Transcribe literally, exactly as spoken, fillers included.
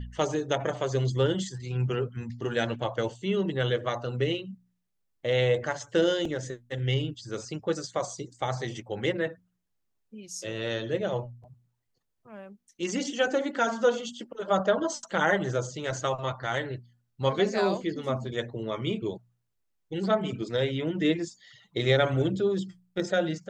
Fazer, dá para fazer uns lanches e embru- embrulhar no papel filme, né? Levar também. É, castanhas, sementes, assim, coisas faci- fáceis de comer, né? Isso. É legal. É, Existe, já teve casos da gente, tipo, levar até umas carnes, assim, assar uma carne. Uma vez eu legal. fiz uma trilha com um amigo, uns amigos, né? E um deles, ele era muito especialista